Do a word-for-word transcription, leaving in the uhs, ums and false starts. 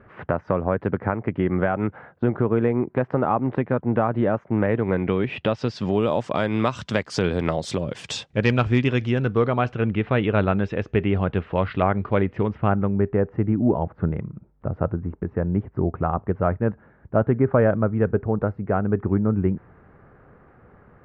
Das soll heute bekannt gegeben werden. Sönke Röhling, gestern Abend sickerten da die ersten Meldungen durch, dass es wohl auf einen Machtwechsel hinausläuft. Ja, demnach will die regierende Bürgermeisterin Giffey ihrer Landes-S P D heute vorschlagen, Koalitionsverhandlungen mit der C D U aufzunehmen. Das hatte sich bisher nicht so klar abgezeichnet. Da hatte Giffey ja immer wieder betont, dass sie gerne mit Grünen und Linken